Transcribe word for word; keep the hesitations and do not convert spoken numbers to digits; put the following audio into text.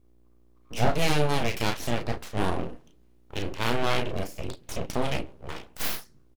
Giuliani recaptured the throne and allied with the Teutonic Knights.